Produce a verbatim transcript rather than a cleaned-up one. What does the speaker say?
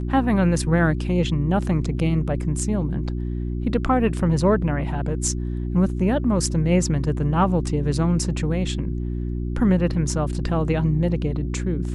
Having on this rare occasion nothing to gain by concealment, he departed from his ordinary habits, and with the utmost amazement at the novelty of his own situation, permitted himself to tell the unmitigated truth.